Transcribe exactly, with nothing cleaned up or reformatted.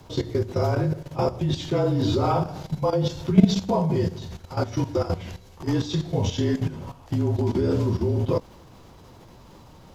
secretária a fiscalizar, mas principalmente ajudar esse conselho e o governo junto a